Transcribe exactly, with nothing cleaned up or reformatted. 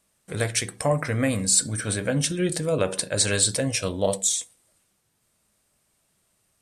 Electric Park remains which was eventually redeveloped as residential lots.